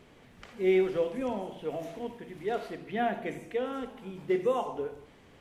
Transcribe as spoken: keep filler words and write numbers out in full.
Et aujourd'hui, on se rend compte que Tobias, c'est bien quelqu'un qui déborde